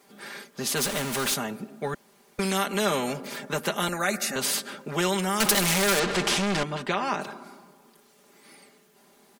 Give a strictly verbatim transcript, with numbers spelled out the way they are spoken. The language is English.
He says in verse nine, or do not know that the unrighteous will not inherit the kingdom of God.